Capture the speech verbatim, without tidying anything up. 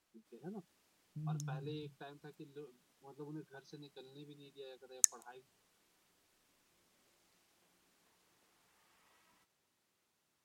ठीक है ना। और पहले एक टाइम था कि लो- मतलब उन्हें घर से निकलने भी नहीं दिया जाता था, या पढ़ाई